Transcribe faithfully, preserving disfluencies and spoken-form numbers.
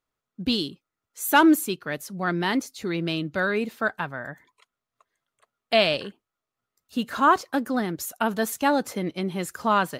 B. Some secrets were meant to remain buried forever. A. He caught a glimpse of the skeleton in his closet